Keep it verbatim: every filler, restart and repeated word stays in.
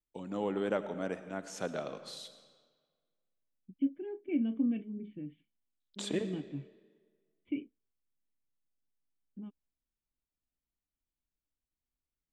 o no volver a comer snacks salados. Yo creo que no comer dulces no me ¿Sí? mata. Sí, no.